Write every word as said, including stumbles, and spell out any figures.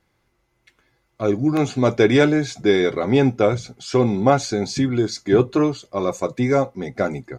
Algunos materiales de herramientas son más sensibles que otros a la fatiga mecánica.